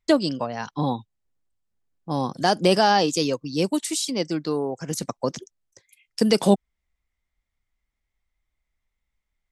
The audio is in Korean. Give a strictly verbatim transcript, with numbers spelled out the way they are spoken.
적인 거야. 어, 어, 나, 내가 이제 여기 예고 출신 애들도 가르쳐 봤거든? 근데 거,